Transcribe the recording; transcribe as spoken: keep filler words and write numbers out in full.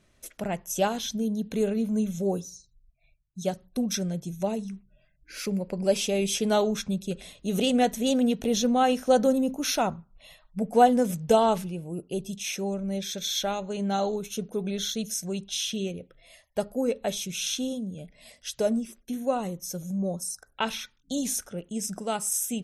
в протяжный непрерывный вой. Я тут же надеваю шумопоглощающие наушники и время от времени прижимаю их ладонями к ушам. Буквально вдавливаю эти черные шершавые на ощупь кругляши в свой череп. Такое ощущение, что они впиваются в мозг, аж искры из глаз сыплются.